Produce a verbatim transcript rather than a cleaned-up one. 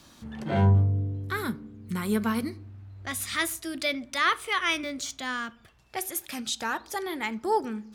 Ah, na ihr beiden? Was hast du denn da für einen Stab? Das ist kein Stab, sondern ein Bogen.